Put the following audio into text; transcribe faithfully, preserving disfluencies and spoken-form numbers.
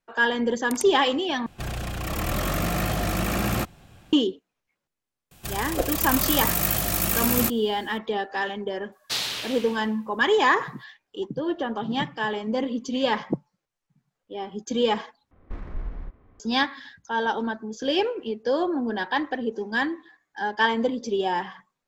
kalender Syamsiah ini yang ya, itu Syamsiah. Kemudian ada kalender perhitungan Komariah, itu contohnya kalender Hijriyah. Ya, Hijriyah. Biasanya kalau umat muslim itu menggunakan perhitungan uh, kalender Hijriyah.